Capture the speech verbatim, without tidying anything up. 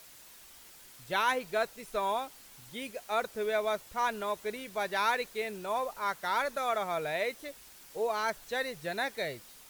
जाहि गतिसँ गिग अर्थव्यवस्था नौकरी बजारकेँ नव आकार दऽ रहल अछि ओ आश्चर्यजनक अछि।